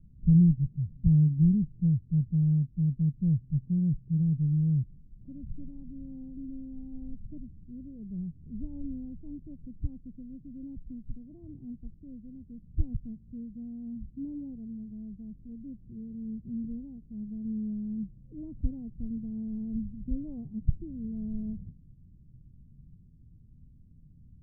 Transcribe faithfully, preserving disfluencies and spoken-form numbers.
по музыка, по гулитка, по по по по то, по Куровский радио не есть. Куровский радио не вреда. Žao mi je, sam toliko časa će biti noćni program, ampak to je za nekih časa, ki ga ne moremo ga zaslediti in bi rekla, da mi je, lahko rečem, da je zelo aktivno